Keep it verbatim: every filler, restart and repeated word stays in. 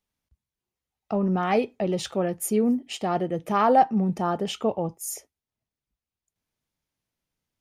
Aunc mai ei la scolaziun stada da tala muntada sco oz.